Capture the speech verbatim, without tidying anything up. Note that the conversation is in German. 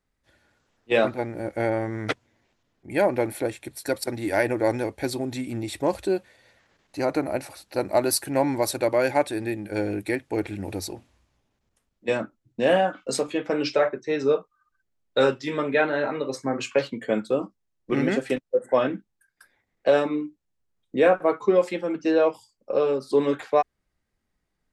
Und Ja. dann, äh, ähm, ja, und dann vielleicht gibt's, gab's dann die eine oder andere Person, die ihn nicht mochte. Die hat dann einfach dann alles genommen, was er dabei hatte in den äh, Geldbeuteln oder so. Ja, ja, ja, ist auf jeden Fall eine starke These, äh, die man gerne ein anderes Mal besprechen könnte. Würde mich Mhm. auf jeden Fall freuen. Ähm, ja, war cool auf jeden Fall mit dir auch äh, so eine Qual